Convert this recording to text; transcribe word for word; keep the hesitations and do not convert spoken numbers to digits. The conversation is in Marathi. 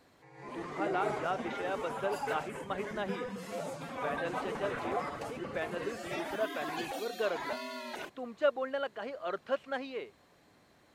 तुम्हाला या विषयाबद्दल काहीच माहित नाही. पॅनलच्या चर्चेत एक पॅनलिस्ट दुसऱ्या पॅनलिस्टवर गरजला. तुमच्या बोलण्याला काही अर्थच नाहीये.